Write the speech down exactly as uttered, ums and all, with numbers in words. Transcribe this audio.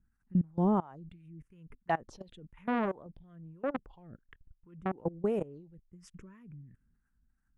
And why do you think that such a peril upon your part would do away with this dragon?